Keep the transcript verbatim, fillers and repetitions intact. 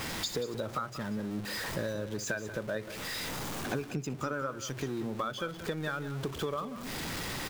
ماجستير ودافعتي عن الرسالة تبعك، هل كنت مقررة بشكل مباشر تكملي على الدكتوراه؟